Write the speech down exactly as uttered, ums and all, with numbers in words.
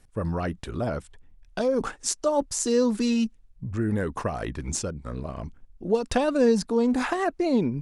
from right to left. "Oh, stop, Sylvie!" Bruno cried in sudden alarm. "Whatever is going to happen?"